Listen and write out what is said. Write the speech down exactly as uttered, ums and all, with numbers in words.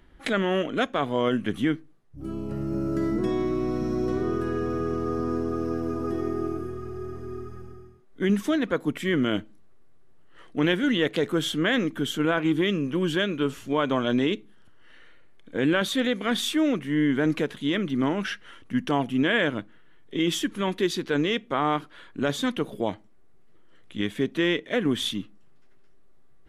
Acclamons la parole de Dieu. Une fois n'est pas coutume. On a vu il y a quelques semaines que cela arrivait une douzaine de fois dans l'année. La célébration du vingt-quatrième dimanche du temps ordinaire est supplantée cette année par la Sainte Croix, qui est fêtée elle aussi.